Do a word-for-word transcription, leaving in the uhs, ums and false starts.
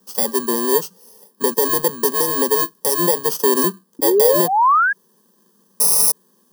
started doing is they tell me the beginning, middle, end of the story and almost